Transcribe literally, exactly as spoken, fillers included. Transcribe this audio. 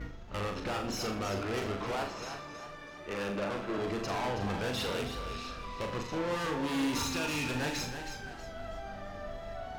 Um, I've gotten some uh, great requests, and I hope we will get to all of them eventually. But before we study the next